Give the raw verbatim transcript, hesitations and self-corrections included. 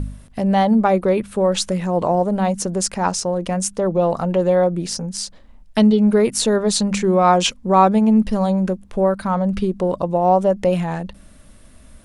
And then by great force they held all the knights of this castle against their will under their obeisance, and in great service and truage, robbing and pilling the poor common people of all that they had.